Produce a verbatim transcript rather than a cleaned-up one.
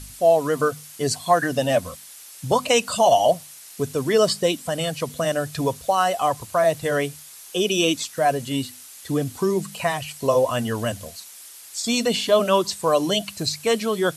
Fall River is harder than ever. Book a call with the Real Estate Financial Planner to apply our proprietary eighty-eight strategies to improve cash flow on your rentals. See the show notes for a link to schedule your